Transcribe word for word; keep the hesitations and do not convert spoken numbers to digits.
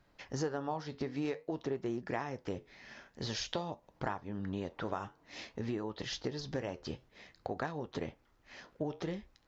за да можете вие утре да играете. Защо правим ние това? Вие утре ще разберете. Кога утре? Утре,